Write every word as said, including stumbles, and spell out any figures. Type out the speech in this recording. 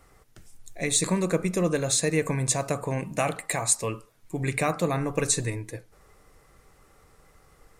È il secondo capitolo della serie cominciata con "Dark Castle", pubblicato l'anno precedente.